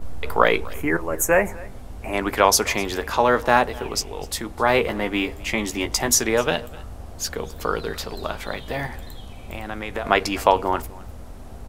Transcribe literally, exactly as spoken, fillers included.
like right here, let's say. And we could also change the color of that if it was a little too bright, and maybe change the intensity of it. Let's go further to the left right there. And I made that my default going